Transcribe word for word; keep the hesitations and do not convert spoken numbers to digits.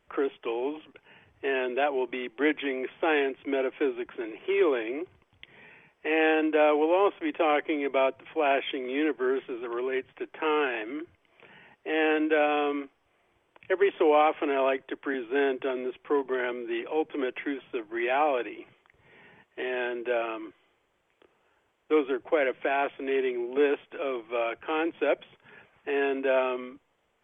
crystals, and that will be Bridging Science, Metaphysics, and Healing. And uh, we'll also be talking about the flashing universe as it relates to time. And um, every so often I like to present on this program the ultimate truths of reality. And um, those are quite a fascinating list of uh, concepts. And um,